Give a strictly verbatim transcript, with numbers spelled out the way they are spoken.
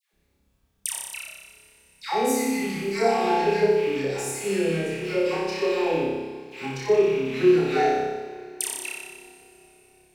Aŋutiɖiɖi ƒe amadede ko le ati yi me dzi be matsrɔ̃ na wò, àtsɔ yi gbegaglae.